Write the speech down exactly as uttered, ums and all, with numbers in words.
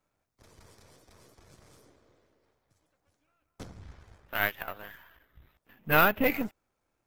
Sorry, Tyler. No, I'm taking